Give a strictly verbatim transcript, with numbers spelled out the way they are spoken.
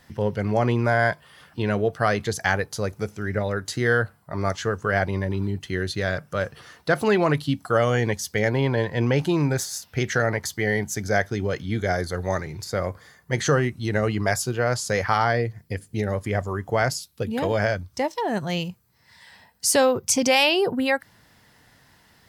People have been wanting that. You know, we'll probably just add it to like the three dollar tier. I'm not sure if we're adding any new tiers yet, but definitely want to keep growing, expanding, and, and making this Patreon experience exactly what you guys are wanting. So make sure, you know, you message us, say hi. If, you know, if you have a request, like yeah, go ahead. Definitely. So today we are